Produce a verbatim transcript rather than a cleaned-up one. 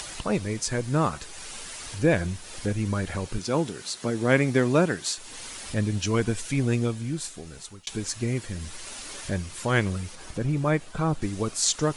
playmates had not. Then, that he might help his elders by writing their letters, and enjoy the feeling of usefulness which this gave him. And finally, that he might copy what struck